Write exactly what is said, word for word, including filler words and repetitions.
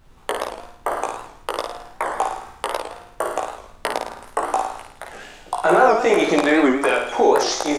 Another thing you can do with the push is